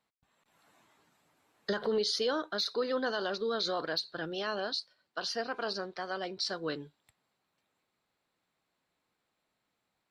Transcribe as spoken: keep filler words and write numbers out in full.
La Comissió escull una de les dues obres premiades per ser representada l'any següent.